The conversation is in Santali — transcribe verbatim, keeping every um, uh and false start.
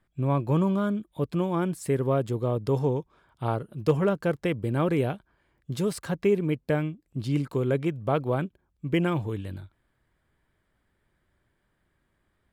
ᱱᱚᱣᱟ ᱜᱚᱱᱚᱝᱟᱱ ᱚᱛᱱᱚᱜᱼᱟᱱ ᱥᱮᱨᱣᱟ ᱡᱚᱜᱟᱣ ᱫᱚᱦᱚ ᱟᱨ ᱫᱚᱦᱲᱟ ᱠᱟᱨᱛᱮ ᱵᱮᱱᱟᱣ ᱨᱮᱭᱟᱜ ᱡᱚᱥ ᱠᱷᱟᱹᱛᱤᱨ ᱢᱤᱫᱴᱟᱝ ᱡᱤᱞ ᱠᱚ ᱞᱟᱹᱜᱤᱫ ᱵᱟᱜᱽᱣᱟᱱ ᱵᱮᱱᱟᱣ ᱦᱳᱭ ᱞᱮᱱᱟ ᱾